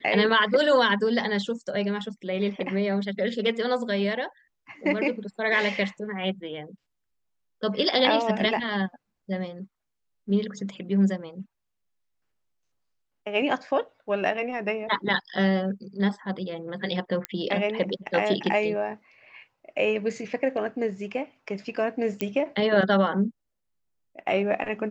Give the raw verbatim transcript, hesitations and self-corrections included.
انا مع دول ومع دول. لا، انا شفت اه يا جماعه، شفت ليالي الحلميه ومش عارفه ايه الحاجات دي وانا صغيره. وبرضه كنت بتفرج على كرتون عادي يعني. طب ايه الاغاني اللي اه لا، فاكراها زمان؟ مين اللي كنت بتحبيهم زمان؟ اغاني اطفال ولا اغاني عاديه؟ لا لا، آه ناس عادية يعني، مثلا ايهاب توفيق، انا كنت بحب اغاني ايهاب توفيق آه جدا. ايوه. إيه بصي، فاكره قناه مزيكا؟ كانت في قناه مزيكا. ايوه طبعا. ايوه انا